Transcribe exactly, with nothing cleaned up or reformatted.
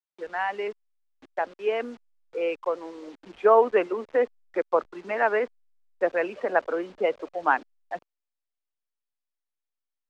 tradicionales, también eh, con un show de luces que por primera vez se realiza en la provincia de Tucumán.